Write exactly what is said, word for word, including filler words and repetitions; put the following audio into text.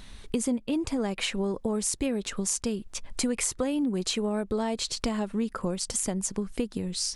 is an intellectual or spiritual state, to explain which you are obliged to have recourse to sensible figures.